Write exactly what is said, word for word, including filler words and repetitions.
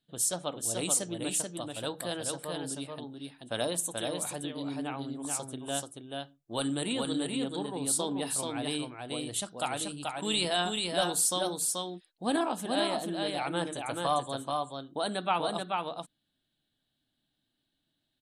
والسفر وليس بالمشقة، فلو كان سفره مريحا فلا يستطيع أحد أن يمنعه من رخصة الله. والمريض الذي يضره الصوم يحرم عليه، وإذا شق عليه كره له الصوم. ونرى في الآية أن الأعمال تتفاضل، وأن بعض